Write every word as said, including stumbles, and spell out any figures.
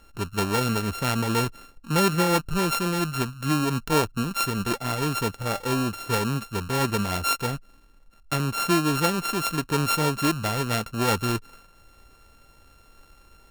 with the reigning family made her a personage of due importance in the eyes of her old friend the burgomaster, and she was anxiously consulted by that worthy